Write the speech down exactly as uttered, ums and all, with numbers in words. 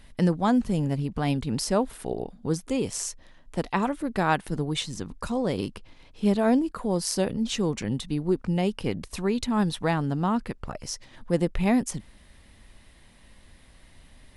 And the one thing that he blamed himself for was this, that out of regard for the wishes of a colleague, he had only caused certain children to be whipped naked three times round the marketplace where their parents had